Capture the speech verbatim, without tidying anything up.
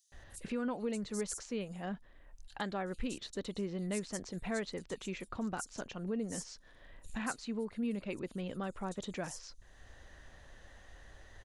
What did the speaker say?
If you are not willing to risk seeing her, and I repeat that it is in no sense imperative that you should combat such unwillingness, perhaps you will communicate with me at my private address.